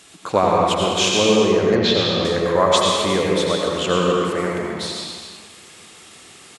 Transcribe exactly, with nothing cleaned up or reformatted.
Clouds moved slowly and instantly across the fields like observant phantoms.